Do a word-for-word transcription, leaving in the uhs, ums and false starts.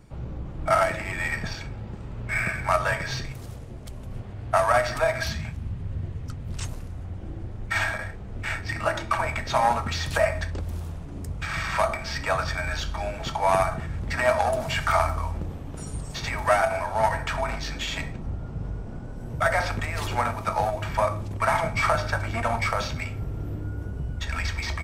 Alright, here it is. My legacy. Iraq's legacy. See, Lucky Queen gets all the respect. Fucking skeleton in this goon squad. See, they're old Chicago. Still riding on the roaring twenties and shit. I got some deals running with the old fuck, but I don't trust him and he don't trust me. At least we speak.